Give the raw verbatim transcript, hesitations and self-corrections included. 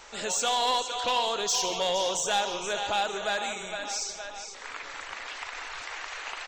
حساب کار شما ذره پروری است.